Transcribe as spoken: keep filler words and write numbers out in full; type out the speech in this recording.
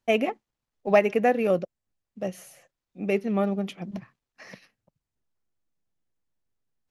حاجة، وبعد كده الرياضة. بس بقية المواد ما كنتش بحبها.